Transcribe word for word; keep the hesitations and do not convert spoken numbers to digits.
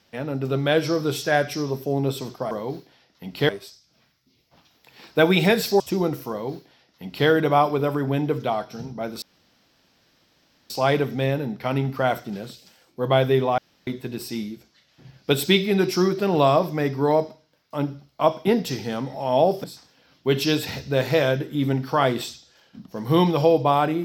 and unto the measure of the stature of the fullness of Christ, and Christ, that we henceforth to and fro, and carried about with every wind of doctrine, by the sleight of men and cunning craftiness, whereby they lie to deceive. But speaking the truth in love, may grow up, un, up into him all things, which is the head, even Christ, from whom the whole body,